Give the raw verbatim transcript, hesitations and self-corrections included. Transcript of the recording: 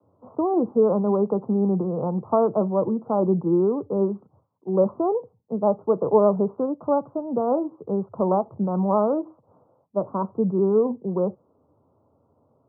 stories here in the Waco community, and part of what we try to do is listen. That's what the oral history collection does, is collect memoirs that have to do with